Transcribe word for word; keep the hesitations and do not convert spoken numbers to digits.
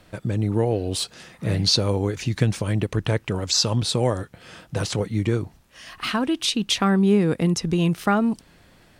many roles. Right. And so if you can find a protector of some sort, that's what you do. How did she charm you into being from